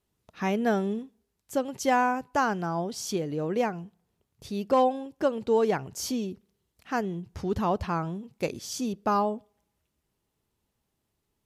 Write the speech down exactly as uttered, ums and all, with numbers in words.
还能增加大脑血流量，提供更多氧气和葡萄糖给细胞。